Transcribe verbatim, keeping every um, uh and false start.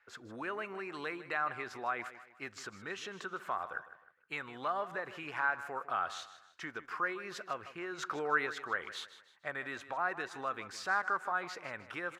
willingly laid down his life in submission to the Father, in love that he had for us, to the praise of his glorious grace. And it is by this loving sacrifice and gift